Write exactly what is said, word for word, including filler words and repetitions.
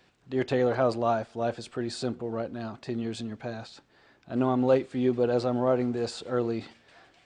Dear Taylor, how's life? Life is pretty simple right now, ten years in your past. I know I'm late for you, but as I'm writing this early